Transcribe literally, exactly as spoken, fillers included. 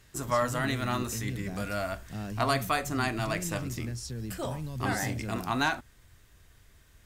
of ours aren't even on the C D, but uh, uh, I like Fight Tonight and I like seventeen. Cool. On the right. C D. On, on that